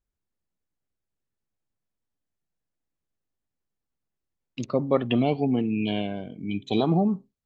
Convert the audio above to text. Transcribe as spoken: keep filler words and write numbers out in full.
يكبر دماغه من من كلامهم.